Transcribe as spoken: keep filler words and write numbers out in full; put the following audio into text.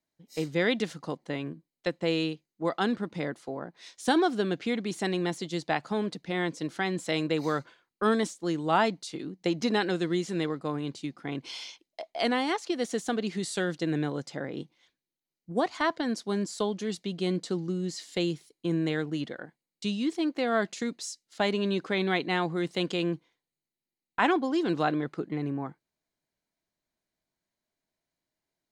a very difficult thing that they were unprepared for. Some of them appear to be sending messages back home to parents and friends saying they were earnestly lied to. They did not know the reason they were going into Ukraine. And I ask you this as somebody who served in the military. What happens when soldiers begin to lose faith in their leader? Do you think there are troops fighting in Ukraine right now who are thinking, I don't believe in Vladimir Putin anymore?